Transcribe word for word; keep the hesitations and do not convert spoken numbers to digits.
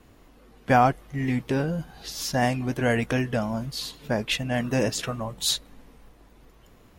Piat later sang with Radical Dance Faction and The Astronauts.